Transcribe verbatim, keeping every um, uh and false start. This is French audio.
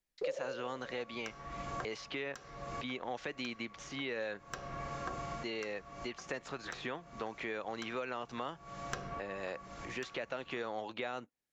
que ça se vendrait bien? Est-ce que... Puis on fait des, des petits... Euh, des, des petites introductions. Donc euh, on y va lentement. Euh, jusqu'à temps qu'on regarde